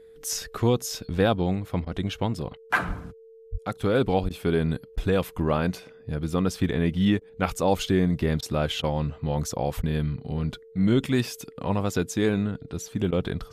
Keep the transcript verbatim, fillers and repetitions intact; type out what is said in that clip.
Kurz Werbung vom heutigen Sponsor. Aktuell brauche ich für den Playoff Grind ja besonders viel Energie. Nachts aufstehen, Games live schauen, morgens aufnehmen und möglichst auch noch was erzählen, das viele Leute interessiert.